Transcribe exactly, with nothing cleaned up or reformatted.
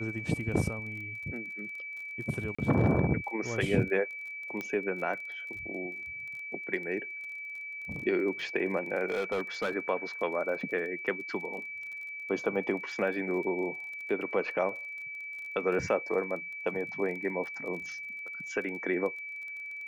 de investigação e, uhum. e de thrillers. Eu comecei eu a ver, comecei a ver Narcos, o, o primeiro. Eu, eu gostei, mano. Eu adoro o personagem do Pablo Escobar, acho que é, que é muito bom. Depois também tem o personagem do Pedro Pascal. Adoro esse ator, mano. Também atuou em Game of Thrones. Seria incrível.